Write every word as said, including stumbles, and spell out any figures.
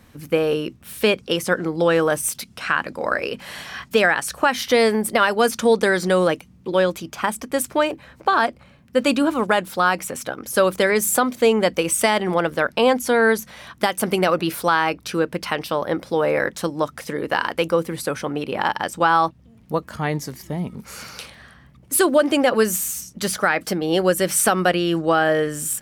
they fit a certain loyalist category. They are asked questions. Now, I was told there is no like loyalty test at this point, but that they do have a red flag system. So if there is something that they said in one of their answers, that's something that would be flagged to a potential employer to look through that. They go through social media as well. What kinds of things? So one thing that was described to me was if somebody was